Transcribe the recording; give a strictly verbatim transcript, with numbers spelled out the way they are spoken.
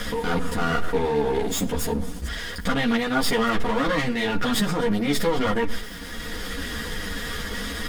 esta eh, situación. También mañana se va a aprobar en el Consejo de Ministros la red